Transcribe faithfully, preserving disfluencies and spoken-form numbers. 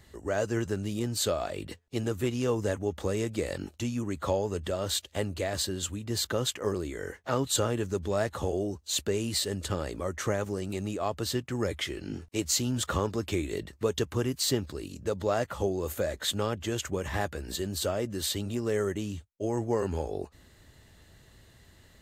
rather than the inside. In the video that will play again, do you recall the dust and gases we discussed earlier? Outside of the black hole, space and time are traveling in the opposite direction. It seems complicated, but to put it simply, the black hole affects not just what happens inside the singularity or wormhole.